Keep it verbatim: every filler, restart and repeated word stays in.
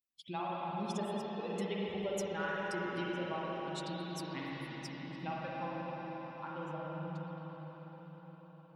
Ich glaube nicht, dass es direkt proportional mit dem Lebenserwartungsanstieg so einfach funktioniert. Ich glaube, da kommen andere Sachen mit.